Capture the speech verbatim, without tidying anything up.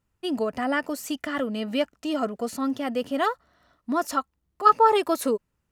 घोटालाको सिकार हुने व्यक्तिहरूको सङ्ख्या देखेर म छक्क परेको छु।